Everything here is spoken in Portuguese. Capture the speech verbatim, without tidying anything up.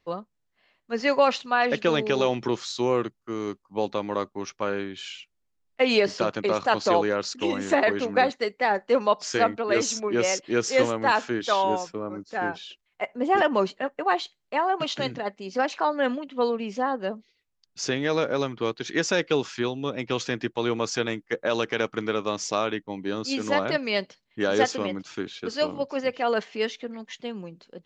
Mas eu gosto mais Aquele em que ele é do. um professor que, que volta a morar com os pais É e está a esse, tentar esse está top. reconciliar-se com, a- com a Certo, o ex-mulher. gajo tem, tem uma obsessão Sim, pela esse, ex-mulher. esse, esse Esse filme é muito está fixe. Esse top, filme é muito tá. fixe. É, Mas ela é uma, eu acho, ela é uma excelente atriz. Eu acho que ela não é muito valorizada. Sim, ela, ela é muito atriz. Esse é aquele filme em que eles têm tipo ali uma cena em que ela quer aprender a dançar e convence, não é? Exatamente, E aí esse filme é exatamente. muito fixe. Mas Esse filme houve é uma muito coisa que fixe. ela fez que eu não gostei muito.